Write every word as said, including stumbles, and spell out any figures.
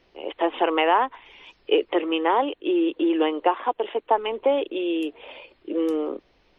esta enfermedad eh, terminal y, y lo encaja perfectamente y, y